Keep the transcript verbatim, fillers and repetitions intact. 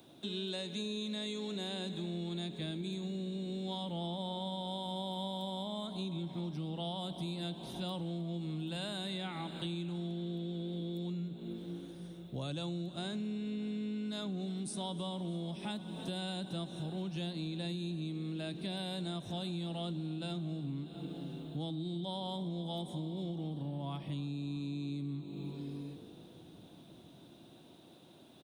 الذين ينادونك من وراء الحجرات أكثرهم لا يعقلون ولو أنهم صبروا حتى تخرج إليهم لكان خيرا لهم والله غفور رحيم.